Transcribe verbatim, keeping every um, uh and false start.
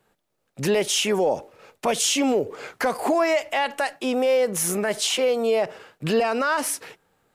Для чего? Почему? Какое это имеет значение для нас